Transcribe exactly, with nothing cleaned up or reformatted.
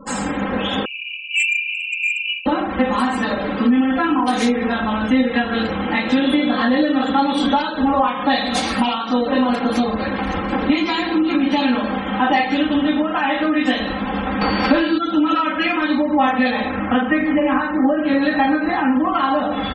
तुम्ही म्हणता मला हे विकार मला ते विकार ऍक्च्युअली ते झालेले नसताना सुद्धा तुम्हाला वाटतंय मला असं होतंय मला तसं होतंय हे जे आहे तुमचे विचार नो आता ऍक्च्युअली तुमची बोट आहे तेवढीच आहे तरी सुद्धा तुम्हाला वाटतंय माझी बोट वाढलेलं आहे प्रत्येक जणी हात वर केलेले त्यांना ते अनुभव आलं